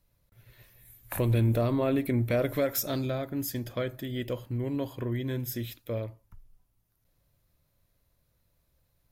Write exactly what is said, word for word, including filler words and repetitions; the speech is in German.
Von den damaligen Bergwerksanlagen sind heute jedoch nur noch Ruinen sichtbar.